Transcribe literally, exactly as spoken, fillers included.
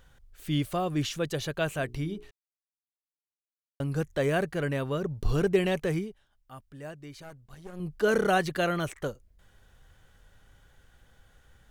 FIFA विश्वचषकासाठी संघ तयार करण्यावर भर देण्यातही आपल्या देशात भयंकर राजकारण असतं.